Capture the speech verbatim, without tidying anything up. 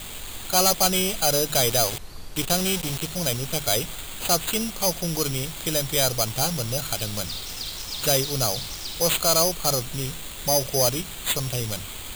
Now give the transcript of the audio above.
कालापानी आरो गाइडआव बिथांनि दिन्थिफुंनायनि थाखाय साबसिन फावखुंगुरनि फिल्मफेयार बान्था मोननो हादोंमोन, जाय उनाव अस्काराव भारतनि मावख'आरि थिसनथायमोन।